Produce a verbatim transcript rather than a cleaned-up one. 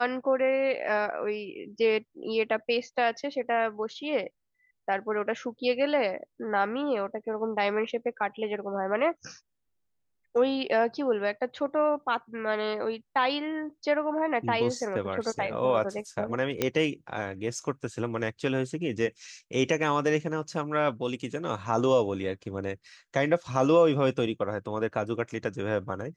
On করে আহ, ওই যে ইয়েটা পেস্টটা আছে সেটা বসিয়ে তারপরে ওটা শুকিয়ে গেলে নামিয়ে ওটাকে ওরকম ডায়মন্ড শেপে কাটলে যেরকম হয়, মানে ওই আহ, কি বলবো, একটা ছোট পাত, মানে ওই টাইল যেরকম হয় না, টাইলস এর বুঝতে মতো, ছোট পারছি। ও টাইলস এর মতো আচ্ছা আচ্ছা, দেখতে হবে। মানে আমি এটাই গেস করতেছিলাম। মানে অ্যাকচুয়ালি হয়েছে কি যে এইটাকে আমাদের এখানে হচ্ছে আমরা বলি কি জানো, হালুয়া বলি আর কি। মানে কাইন্ড অফ হালুয়া ওইভাবে তৈরি করা হয়, তোমাদের কাজু কাটলিটা যেভাবে বানায়